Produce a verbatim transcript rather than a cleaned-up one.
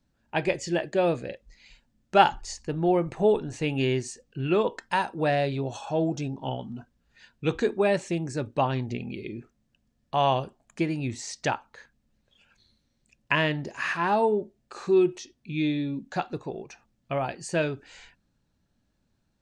I get to let go of it. But the more important thing is, look at where you're holding on. Look at where things are binding you, are getting you stuck. And how could you cut the cord? All right, so